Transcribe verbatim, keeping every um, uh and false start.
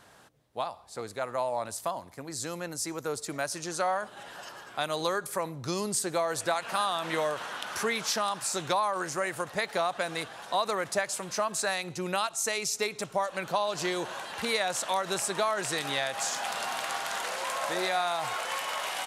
Wow, so he's got it all on his phone. Can we zoom in and see what those two messages are? An alert from goon cigars dot com, your pre-chomp cigar is ready for pickup, and the other a text from Trump saying, do not say State Department called you. P S Are the cigars in yet? The, uh...